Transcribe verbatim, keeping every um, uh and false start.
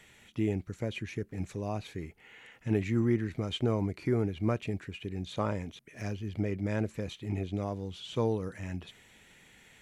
D in professorship in philosophy. And as you readers must know, McEwan is much interested in science, as is made manifest in his novels Solar and